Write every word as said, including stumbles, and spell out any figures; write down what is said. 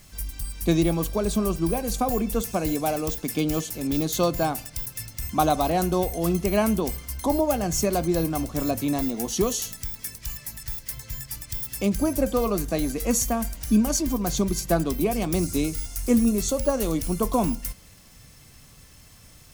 Te diremos cuáles son los lugares favoritos para llevar a los pequeños en Minnesota. Malabareando o integrando. ¿Cómo balancear la vida de una mujer latina en negocios? Encuentre todos los detalles de esta y más información visitando diariamente el minnesota de hoy punto com.